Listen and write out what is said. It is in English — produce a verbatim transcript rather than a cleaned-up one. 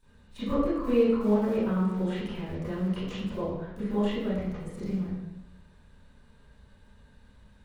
She put the queer cornery armful she carried down the kitchen floor before she went into the sitting room.